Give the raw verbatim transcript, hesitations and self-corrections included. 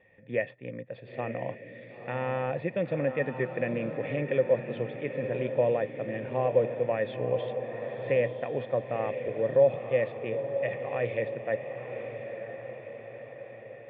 viestiin, mitä se sanoo. Sitten on semmoinen tietyn tyyppinen niin kuin henkilökohtaisuus, itsensä likoon laittaminen, haavoittuvaisuus, se, että uskaltaa puhua rohkeasti ehkä aiheista tai